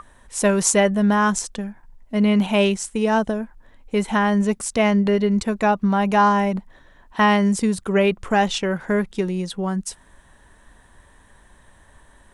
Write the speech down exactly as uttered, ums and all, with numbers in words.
So said the master, and in haste the other, his hands extended and took up my guide, hands whose great pressure Hercules once